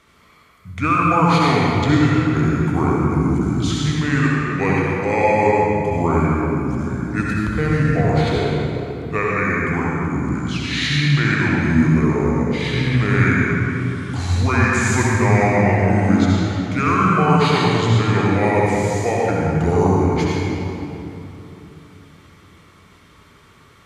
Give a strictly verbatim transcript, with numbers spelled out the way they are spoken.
Garrett Marshall didn't make great movies. He made like a great movie. It's Penny Marshall that made great movies. She made a wheelbarrow. She made great, phenomenal movies. Garrett Marshall has made a lot of fucking garbage.